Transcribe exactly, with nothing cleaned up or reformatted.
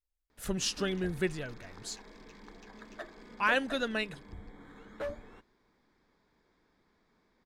from streaming video games. I am going to make